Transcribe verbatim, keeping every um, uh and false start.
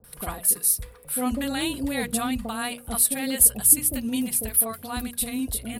crisis. From Belém, we are joined by Australia's Assistant Minister for Climate Change and